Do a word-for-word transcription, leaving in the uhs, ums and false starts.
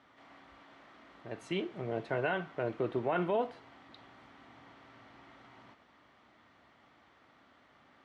Let's see, I'm going to turn it on. I'm going to go to one volt.